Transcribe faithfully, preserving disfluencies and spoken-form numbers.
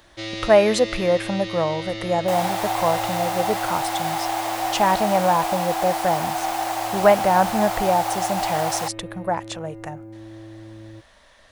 The players appeared from the grove at the other end of the court in their vivid costumes, chatting and laughing with their friends, who went down from the piazzas and terraces to congratulate them.